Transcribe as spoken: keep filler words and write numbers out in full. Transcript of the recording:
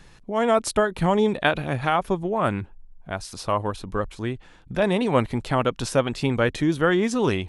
Why not start counting at a half of one? Asked the Sawhorse abruptly. Then anyone can count up to seventeen by twos very easily.